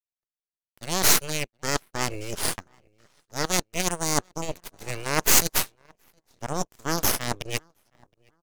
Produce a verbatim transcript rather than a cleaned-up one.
Местные профалисы. Глава первая, пункт двенадцать. Друг волшебник.